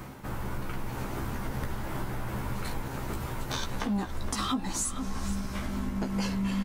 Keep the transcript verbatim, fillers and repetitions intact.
No, Thomas.